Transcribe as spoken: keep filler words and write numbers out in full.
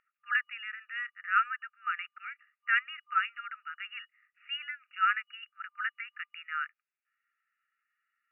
குளத்திலிருந்து ராமதுகு அணைக்குள் தண்ணீர் பாய்ந்தோடும் வகையில் சீலம் ஜானகி ஒரு குளத்தை கட்டினார்.